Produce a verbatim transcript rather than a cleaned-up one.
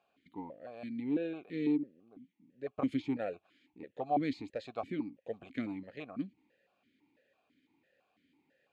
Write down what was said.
A nivel eh, de profesional, ¿cómo ves esta situación? Complicada, imagino, ¿no?